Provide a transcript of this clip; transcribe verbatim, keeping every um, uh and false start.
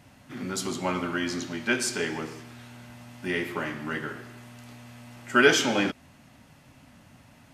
And this was one of the reasons we did stay with the A-frame rigger. Traditionally,